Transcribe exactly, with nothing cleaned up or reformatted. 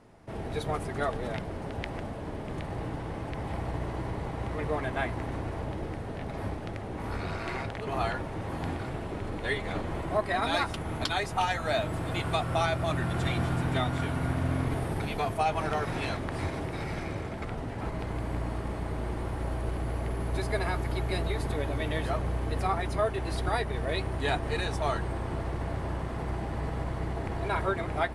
It just wants to go, yeah. I'm gonna go in at night. A little higher. There you go. Okay, I'm nice, not... A nice high rev. You need about five hundred to change it to downshift. You need about five hundred R P Ms. Just gonna have to keep getting used to it. I mean, there's, yep. it's it's hard to describe it, right? Yeah, it is hard. I'm not hurting. I,